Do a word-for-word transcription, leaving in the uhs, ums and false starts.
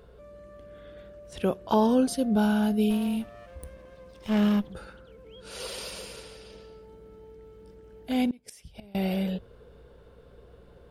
through all the body, up, and exhale